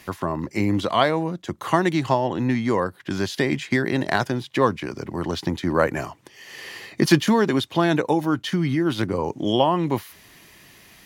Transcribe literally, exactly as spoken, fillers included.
From Ames, Iowa to Carnegie Hall in New York to the stage here in Athens, Georgia that we're listening to right now. It's a tour that was planned over two years ago, long before